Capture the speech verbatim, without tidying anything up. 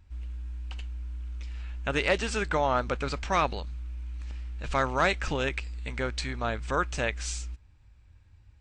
Now the edges are gone, but there's a problem. If I right click and go to my vertex